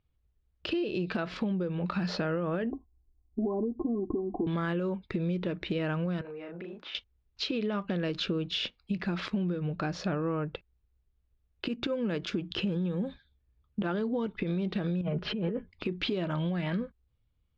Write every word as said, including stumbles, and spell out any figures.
Ki i Kafumbi Mukasa Road, wot iting tung kumalo pi mita pyerangwen wiye abic ci iloki lacuc i Kafumbi Mukasa Road. Ki tung lacuc kenyo, dok iwot pi mita mia acel ki pyerangwen,